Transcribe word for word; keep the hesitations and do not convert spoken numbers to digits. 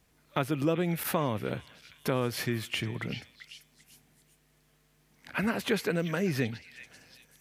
as a loving father does his children. And that's just an amazing